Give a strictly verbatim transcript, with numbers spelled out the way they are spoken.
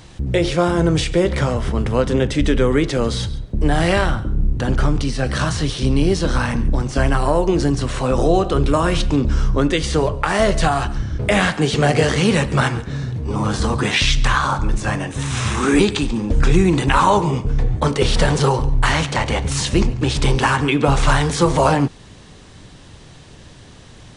Ich war in einem Spätkauf und wollte eine Tüte Doritos. Naja, dann kommt dieser krasse Chinese rein und seine Augen sind so voll rot und leuchten und ich so, Alter, er hat nicht mal geredet, Mann. Nur so gestarrt mit seinen freakigen, glühenden Augen. Und ich dann so, Alter, der zwingt mich, den Laden überfallen zu wollen.